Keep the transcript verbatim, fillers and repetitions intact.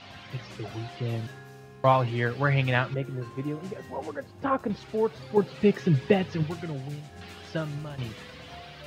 It's the weekend. We're all here. We're hanging out, making this video. And guess what? We're going to talking sports, sports picks, and bets, and we're going to win some money.